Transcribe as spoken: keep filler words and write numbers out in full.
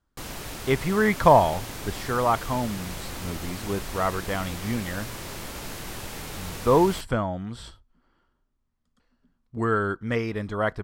If you recall the Sherlock Holmes movies with Robert Downey Junior, those films were made and directed